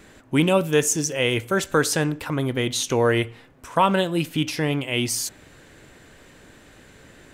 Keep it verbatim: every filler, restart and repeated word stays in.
We know this is a first-person coming-of-age story prominently featuring a